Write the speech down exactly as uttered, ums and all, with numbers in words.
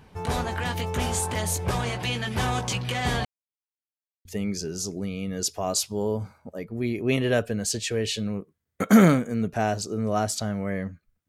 Pornographic priestess, boy, I've been a naughty girl. Things as lean as possible. Like we we ended up in a situation in the past in the last time where